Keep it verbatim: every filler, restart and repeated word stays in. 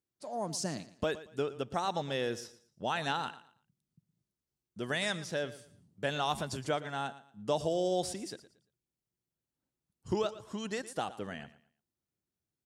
That's all I'm saying. But the, the problem is, why not? The Rams have been an offensive juggernaut the whole season. Who who did stop the Ram?